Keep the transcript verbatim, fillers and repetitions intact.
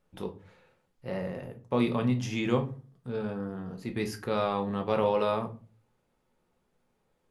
Eh, poi ogni giro eh, si pesca una parola